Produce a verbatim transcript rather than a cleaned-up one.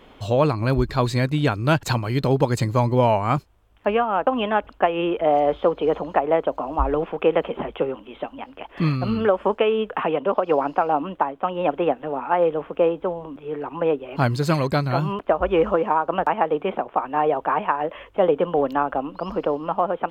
可能咧會構成一啲人咧沉迷於賭博嘅情況㗎喎。係啊，當然啦，計誒數字嘅統計咧就講話老虎機咧其實係最容易上癮嘅。咁、嗯、老虎機係人都可以玩得啦，咁但係當然有啲人咧話，誒、哎、老虎機都唔要諗咩嘢，係唔使傷腦筋嚇。咁就可以去下，咁啊解下你啲愁煩啊，又解下即係你啲悶啊，咁咁去到咁開開心